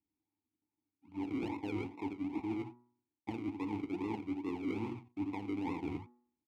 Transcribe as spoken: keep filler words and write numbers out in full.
Durant la traversée du fleuve, un des panneaux solaires détaillait les temps de noir.